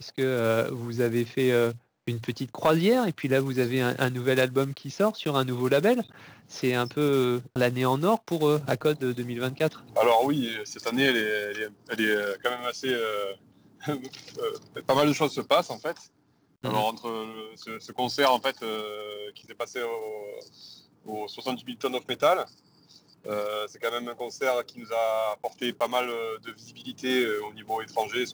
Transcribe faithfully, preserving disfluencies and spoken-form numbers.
Est-ce que, heu, vous avez fait, heu, une petite croisière et puis là vous avez un un nouvel album qui sort sur un nouveau label? C'est un peu, heu, l'année en or pour, heu, Acode deux mille vingt-quatre? Alors oui, cette année elle est elle est elle est, heu, quand même assez, heu, heu, pas mal de choses se passent en fait. Mmh Alors mh. entre, heu, ce ce concert en fait, heu, qui s'est passé au au soixante-dix Tons of Metal, heu, c'est quand même un concert qui nous a apporté pas mal, heu, de visibilité, heu, au niveau étranger.